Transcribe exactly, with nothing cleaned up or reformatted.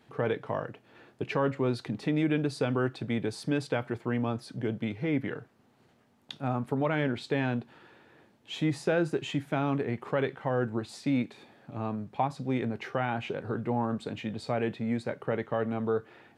credit card. The charge was continued in December to be dismissed after three months good behavior. Um, from what I understand, she says that she found a credit card receipt um, possibly in the trash at her dorms, and she decided to use that credit card number